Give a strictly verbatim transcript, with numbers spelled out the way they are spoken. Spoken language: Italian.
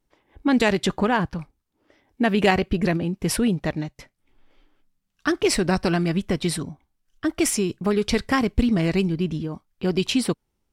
mangiare cioccolato, navigare pigramente su internet. Anche se ho dato la mia vita a Gesù, anche se voglio cercare prima il regno di Dio e ho deciso